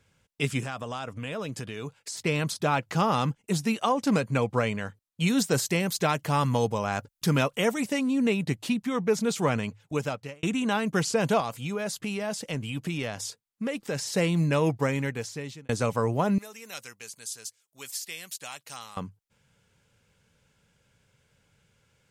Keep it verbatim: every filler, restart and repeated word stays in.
If you have a lot of mailing to do, Stamps dot com is the ultimate no-brainer. Use the Stamps dot com mobile app to mail everything you need to keep your business running with up to eighty-nine percent off U S P S and U P S. Make the same no-brainer decision as over one million other businesses with Stamps dot com.